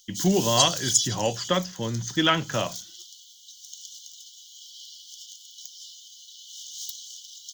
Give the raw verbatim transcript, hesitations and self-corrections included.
Tripura ist die Hauptstadt von Sri Lanka.